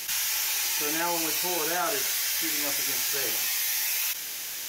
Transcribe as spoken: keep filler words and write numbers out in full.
So now when we pull it out, it's shooting up against there.